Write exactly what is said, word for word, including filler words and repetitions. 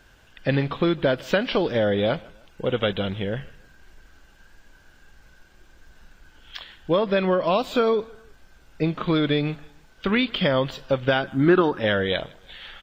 and include that central area. What have I done here? Well, then we're also including three counts of that middle area.